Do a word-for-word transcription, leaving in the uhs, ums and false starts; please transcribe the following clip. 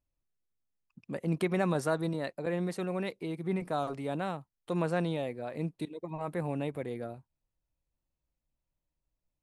मैं इनके बिना मजा भी नहीं आएगा, अगर इनमें से उन लोगों ने एक भी निकाल दिया ना तो मजा नहीं आएगा, इन तीनों को वहां पे होना ही पड़ेगा।